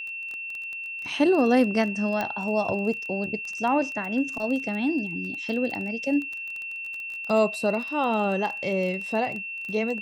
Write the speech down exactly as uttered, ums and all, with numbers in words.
حلو والله بجد. هو هو وبت- وبتطلعوا التعليم قوي كمان، يعني حلو الامريكان. اه بصراحة لا، آه، فرق جامد